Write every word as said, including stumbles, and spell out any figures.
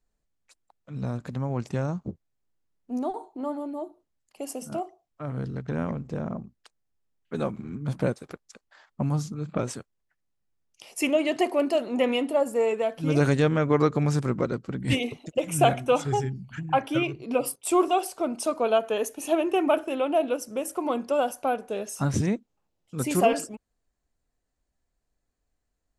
La crema volteada. No, no, no, no. ¿Qué es A, esto? a ver, la crema volteada. Bueno, mm, espérate, espérate. Vamos despacio. Si no, yo te cuento de mientras de, de aquí. Mientras que yo me acuerdo cómo se prepara, porque Sí, ya, exacto. sí, sí. Aquí los churros con chocolate, especialmente en Barcelona, los ves como en todas partes. ¿Ah, sí? ¿Los Sí, ¿sabes? churros?